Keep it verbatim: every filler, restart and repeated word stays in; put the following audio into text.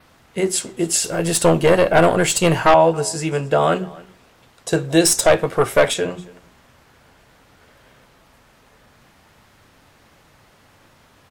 It's, it's, I just don't get it. I don't understand how this is even done to this type of perfection.